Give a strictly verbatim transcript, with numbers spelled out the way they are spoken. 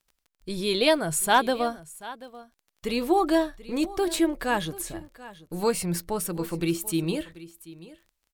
Елена Садова. Тревога не то, чем кажется. Восемь способов обрести мир